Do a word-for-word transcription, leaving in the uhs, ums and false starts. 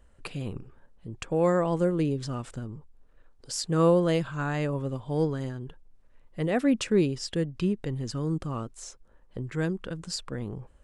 came and tore all their leaves off them. The snow lay high over the whole land, and every tree stood deep in his own thoughts and dreamt of the spring.